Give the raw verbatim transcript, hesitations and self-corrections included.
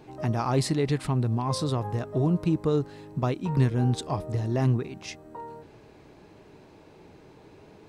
and are isolated from the masses of their own people by ignorance of their language.